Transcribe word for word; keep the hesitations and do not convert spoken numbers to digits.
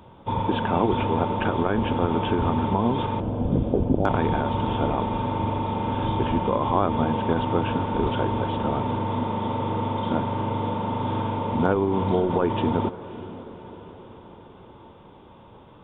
This car, which will have a cut range of over two hundred miles, about eight hours to set up. If you've got a higher mains gas pressure, it will take less time. So, no more waiting at the